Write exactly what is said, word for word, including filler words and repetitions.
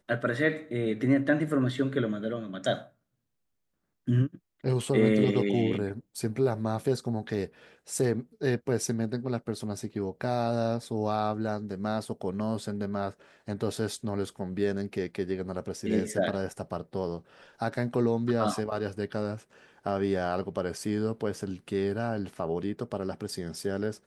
Al parecer eh, tenía tanta información que lo mandaron a matar. Ujú. Es usualmente lo que Eh, ocurre. Siempre las mafias como que se, eh, pues se meten con las personas equivocadas o hablan de más o conocen de más. Entonces no les conviene que, que lleguen a la presidencia para exacto. destapar todo. Acá en Colombia hace Ajá. varias décadas había algo parecido, pues el que era el favorito para las presidenciales